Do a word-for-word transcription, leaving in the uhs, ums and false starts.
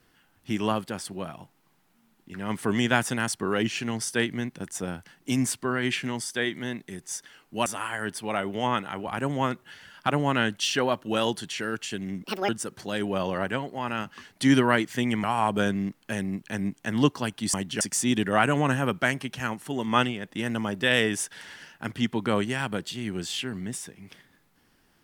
He loved us well. You know, and for me, that's an aspirational statement. That's an inspirational statement. It's what I desire. It's what I want. I, I don't want... I don't want to show up well to church and have words that play well, or I don't want to do the right thing in my job and and and and look like you succeeded, or I don't want to have a bank account full of money at the end of my days, and people go, yeah, but gee, it was sure missing.